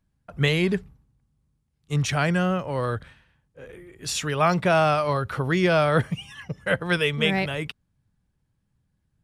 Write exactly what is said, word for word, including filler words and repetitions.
made in China or uh, Sri Lanka or Korea or wherever they make right. Nike.